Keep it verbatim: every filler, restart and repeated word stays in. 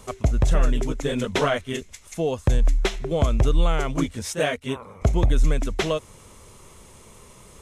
of the tourney within the bracket. Fourth and one, the line we can stack it. Boogers meant to pluck.